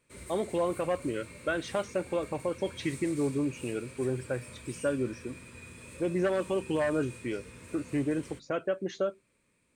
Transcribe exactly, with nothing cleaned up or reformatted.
Ama kulağını kapatmıyor. Ben şahsen kula kafanı çok çirkin durduğunu düşünüyorum. Bu benim kişisel görüşüm. Ve bir zaman sonra kulağına zıplıyor. Süngerini çok sert yapmışlar.